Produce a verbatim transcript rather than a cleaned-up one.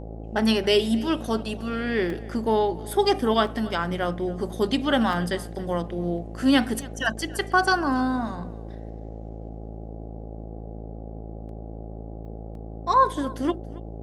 만약에 내 이불, 겉이불, 그거 속에 들어가 있던 게 아니라도, 그 겉이불에만 앉아 있었던 거라도, 그냥 그 자체가 찝찝하잖아. 아, 진짜 더럽,